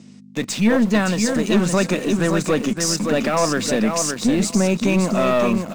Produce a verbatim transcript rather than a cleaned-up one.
The tears down his face. It was like a, there was like ex, like Oliver said, excuse making of